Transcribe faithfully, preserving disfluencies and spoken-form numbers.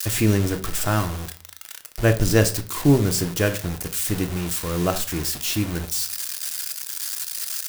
My feelings are profound, but I possessed a coolness of judgment that fitted me for illustrious achievements.